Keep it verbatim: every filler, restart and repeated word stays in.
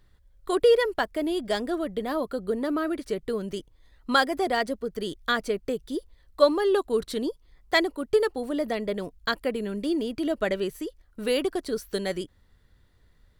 కుటీరం పక్కనే గంగ ఒడ్డున ఒక గున్నమామిడి చెట్టు ఉంది. మగధ రాజపుత్రి ఆ చెట్టెక్కి కొమ్మల్లో కూర్చుని తన కుట్టిన పువ్వులదండను అక్కడి నుండి నీటిలో పడవేసి వేడుక చూస్తున్నది.